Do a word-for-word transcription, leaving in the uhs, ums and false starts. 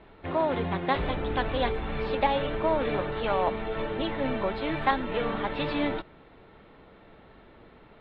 コール高崎拓也次第コールを起用にふんごじゅうさんびょうはちじゅうきゅう